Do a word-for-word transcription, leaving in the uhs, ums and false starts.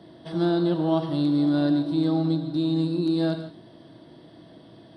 الرحمن الرحيم مالك يوم الدين إياك